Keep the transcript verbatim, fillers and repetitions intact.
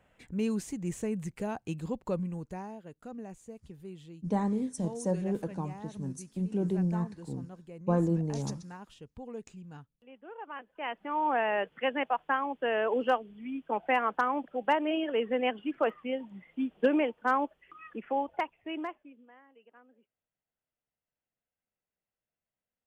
mais aussi des syndicats et groupes communautaires comme la S E C V G. Daniels had several accomplishments, including NATCO, while in N E A. Cette marche pour le climat. Les deux revendications euh, très importantes euh, aujourd'hui qu'on fait entendre, il faut bannir les énergies fossiles d'ici deux mille trente. Il faut taxer massivement les grandes richesses.